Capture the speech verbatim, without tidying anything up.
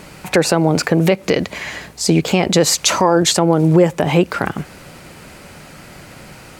after someone's convicted. So you can't just charge someone with a hate crime.